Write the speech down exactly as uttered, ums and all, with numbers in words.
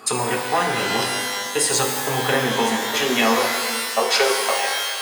Самоврядування може бути за окремі повноваження, але очевидно.